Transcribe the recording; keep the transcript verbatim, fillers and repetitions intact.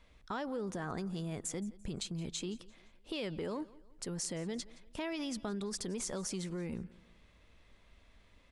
"I will, darling," he answered, pinching her cheek. "Here, Bill," to a servant, "carry these bundles to Miss Elsie's room."